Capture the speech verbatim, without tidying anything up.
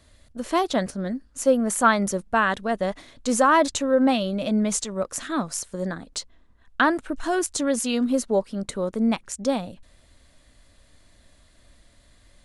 The fair gentleman, seeing the signs of bad weather, desired to remain in Mister Rook's house for the night, and proposed to resume his walking tour the next day.